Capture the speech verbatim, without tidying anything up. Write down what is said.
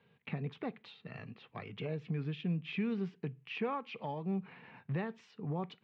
can expect. And why a jazz musician chooses a church organ, that's what